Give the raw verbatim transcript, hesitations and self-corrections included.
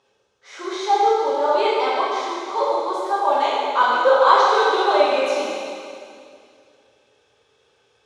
সুস্বাদু পোলাওয়ের এমন সূক্ষ্ম উপস্থাপনায় আমি তো আশ্চর্য হয়ে গেছি।